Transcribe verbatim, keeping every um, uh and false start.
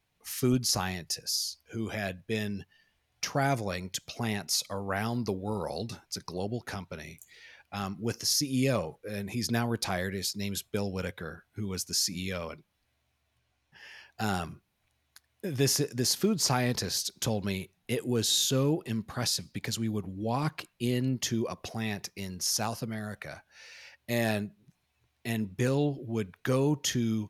food scientists who had been traveling to plants around the world. It's a global company um, with the C E O, and he's now retired. His name's Bill Whitaker, who was the C E O. And um, this this food scientist told me it was so impressive because we would walk into a plant in South America, and and Bill would go to